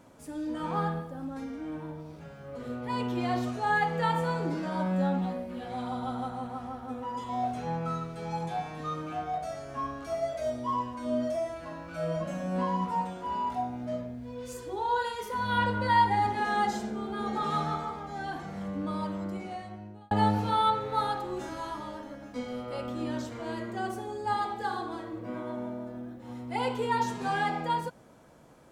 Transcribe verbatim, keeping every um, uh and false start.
Så laddar man ja, en kirschbätta så laddar man ja. Svålis arbele näsmuna maa, malutien vadan famma turare, en kirschbätta så laddar man ja, en kirschbätta så